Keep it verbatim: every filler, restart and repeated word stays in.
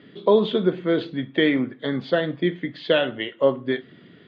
Also the first detailed and scientific survey of the